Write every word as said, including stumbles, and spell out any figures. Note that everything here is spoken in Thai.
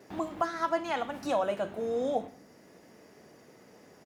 มึงบ้าปะเนี่ยแล้วมันเกี่ยวอะไรกับกู